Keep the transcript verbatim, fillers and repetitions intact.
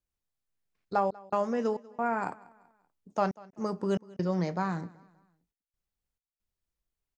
เราเราไม่รู้ว่าตอนมือปืนอยู่ตรงไหนบ้าง